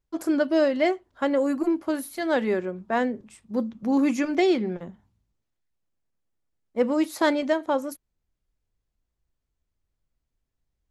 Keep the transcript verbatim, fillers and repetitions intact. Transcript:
altında böyle hani uygun pozisyon arıyorum. Ben bu bu hücum değil mi? E bu üç saniyeden fazla